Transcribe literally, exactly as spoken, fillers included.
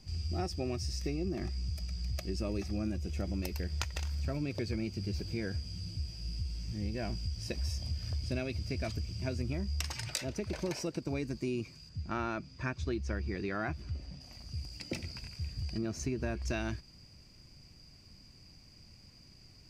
Last one wants to stay in there. There's always one that's a troublemaker. Troublemakers are made to disappear. There you go, six. So now we can take off the housing here. Now take a close look at the way that the uh, patch leads are here, the R F. And you'll see that uh,